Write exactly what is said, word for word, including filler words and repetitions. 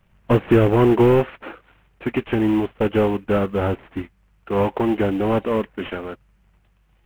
آسیابان گفت تو که چنین مستجاب الدعوه هستی دعا کن گندمت آرد بشود.